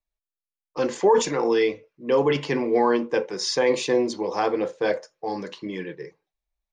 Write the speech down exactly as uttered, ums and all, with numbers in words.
Unfortunately, nobody can warrant that the sanctions will have an effect on the community.